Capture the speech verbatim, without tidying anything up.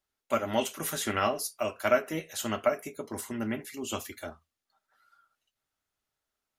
Per a molts professionals, el karate és una pràctica profundament filosòfica.